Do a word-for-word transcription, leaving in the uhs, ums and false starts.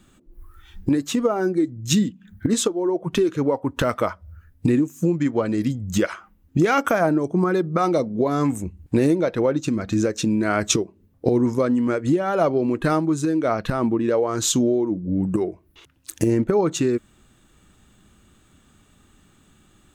ne kibanga eggi lisobola okuteekebwa ku ttaka ne lifumbibwa ne lijja. Byakaayana okumala ebbanga ggwanvu naye nga tewali kimatiza kinnaakyo. Oluvannyuma byalaba omutambuze ng'atambulira wansi w'oluguudo. Empewo kye